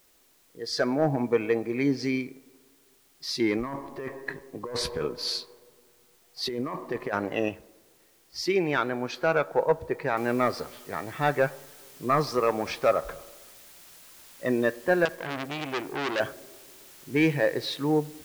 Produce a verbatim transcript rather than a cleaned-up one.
يسموهم بالإنجليزي Synoptic Gospels. Synoptic يعني إيه؟ سين يعني مشترك، وأوبتيك يعني نظر، يعني حاجة نظرة مشتركة. إن الثلاث أناجيل الأولى ليها أسلوب